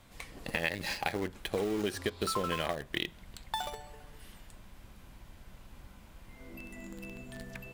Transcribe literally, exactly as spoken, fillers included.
And I would totally skip this one in a heartbeat.